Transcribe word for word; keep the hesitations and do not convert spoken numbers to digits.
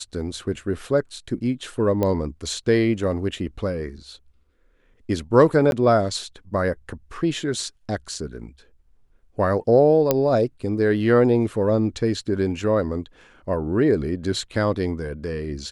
distance which reflects to each for a moment the stage on which he plays, is broken at last by a capricious accident, while all alike in their yearning for untasted enjoyment are really discounting their days,